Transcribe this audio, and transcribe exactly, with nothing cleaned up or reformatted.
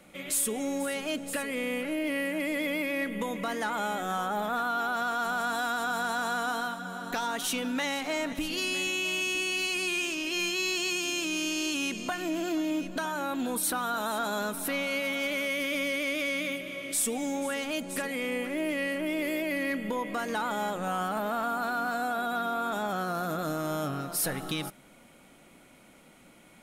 सूए कर्ब बला काश मैं भी बनता मुसाफिर। सूए कर्ब बला सर के